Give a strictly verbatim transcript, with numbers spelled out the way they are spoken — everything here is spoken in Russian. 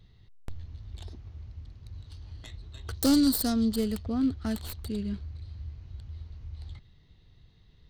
кто на самом деле клон а четыре?